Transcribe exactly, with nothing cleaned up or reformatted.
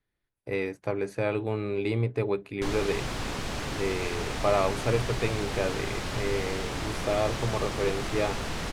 eh, establecer algún límite o equilibrio de de para usar esta técnica de, eh, usar como referencia